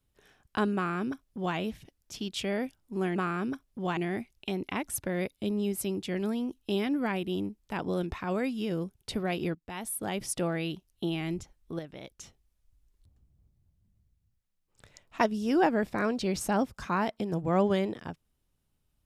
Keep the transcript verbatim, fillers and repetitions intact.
A mom, wife, teacher, learner, mom, winner, and expert in using journaling and writing that will empower you to write your best life story and live it. Have you ever found yourself caught in the whirlwind of